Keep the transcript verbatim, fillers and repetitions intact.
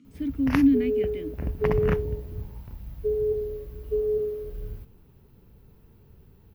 सोरखौ होनो नागिरदों?